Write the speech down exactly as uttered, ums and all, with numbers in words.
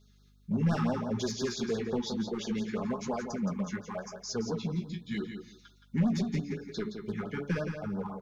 Now, just yesterday, I posted this question, if you are not writing, I'm not reflecting. So what you need to do, you need to pick to, to pick up your pen and